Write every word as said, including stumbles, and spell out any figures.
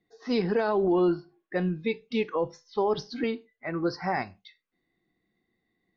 Sihra was convicted of sorcery and was hanged.